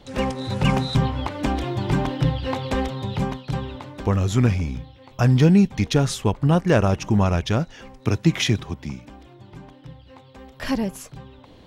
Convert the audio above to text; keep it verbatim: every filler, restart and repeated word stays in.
पण अजूनही अंजनी तिच्या स्वप्नातल्या राजकुमाराच्या प्रतीक्षेत होती. खरंच